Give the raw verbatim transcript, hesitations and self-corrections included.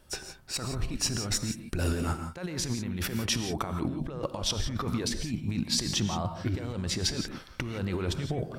så kan du helt sætte os i Bladvenner. Der læser vi nemlig femogtyve år gamle ugeblade, og så hygger vi os helt vildt sindssygt meget. Jeg hedder Mathias Helt, du hedder Nicolas Nybro,